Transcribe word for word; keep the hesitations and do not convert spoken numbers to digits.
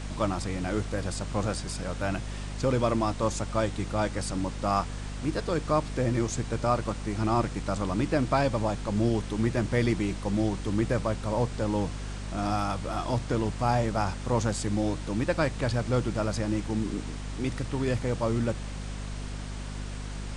mukana siinä yhteisessä prosessissa, joten se oli varmaan tuossa kaikki kaikessa, mutta mitä toi kapteenius sitten tarkoitti ihan arkitasolla? Miten päivä vaikka muuttui, miten peliviikko muuttui, miten vaikka ottelu, ää, ottelupäivä, prosessi muuttui? Mitä kaikkea sieltä löytyi tällaisia, niin kuin, mitkä tuli ehkä jopa yllät,